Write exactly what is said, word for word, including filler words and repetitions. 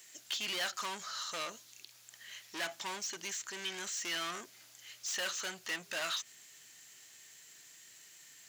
qu'il y a contre la pensée de discrimination certains tempères.